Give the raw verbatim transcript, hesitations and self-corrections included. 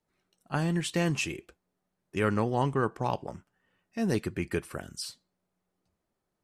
I understand sheep. They are no longer a problem, and they could be good friends.